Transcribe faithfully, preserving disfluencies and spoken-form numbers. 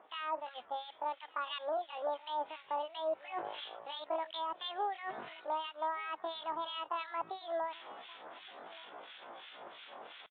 de que esté pronto para mí, dos mil pesos por el vehículo, vehículo queda seguro, no, no hace, no genera traumatismos.